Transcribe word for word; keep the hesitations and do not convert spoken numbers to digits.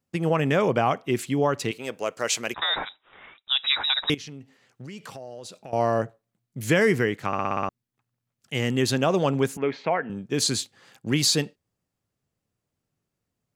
Thing you want to know about if you are taking a blood pressure medication. Recalls are very, very common. And there's another one with losartan. This is recent